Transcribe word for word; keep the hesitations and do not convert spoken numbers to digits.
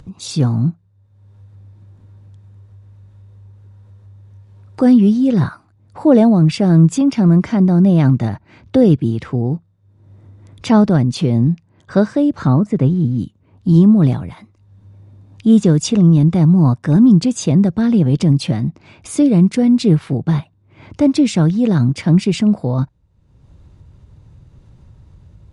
熊。关于伊朗，互联网上经常能看到那样的对比图，超短裙和黑袍子的意义一目了然。一九七零年代末革命之前的巴列维政权虽然专制腐败，但至少伊朗城市生活